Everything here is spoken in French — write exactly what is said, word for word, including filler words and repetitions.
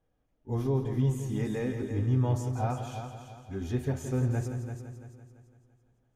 Aujourd'hui s'y élève une immense arche, le Jefferson National.